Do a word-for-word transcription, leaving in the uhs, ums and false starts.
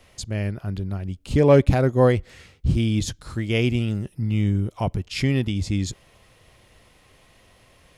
man under ninety kilo category. He's creating new opportunities. He's